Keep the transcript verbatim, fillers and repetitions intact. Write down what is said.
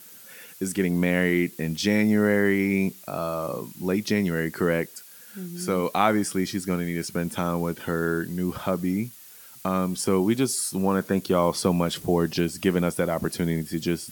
is getting married in January, uh, late January, correct? Mm-hmm. So obviously she's going to need to spend time with her new hubby. Um, so we just want to thank y'all so much for just giving us that opportunity to just